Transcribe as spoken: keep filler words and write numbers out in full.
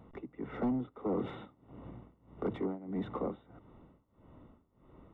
Keep your friends close, but your enemies closer.